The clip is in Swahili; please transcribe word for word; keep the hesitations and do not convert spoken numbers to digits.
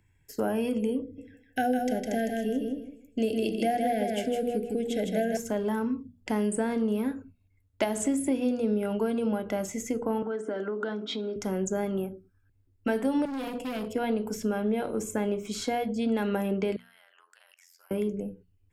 Kiswahili au TATAKI ni idara ya Chuo Kikuu cha Dar es Salaam, Tanzania. Taasisi hii ni miongoni mwa taasisi kongwe za lugha nchini Tanzania. Madhumuni yake yakiwa ni kusimamia usanifishaji na maendeleo ya lugha ya Kiswahili.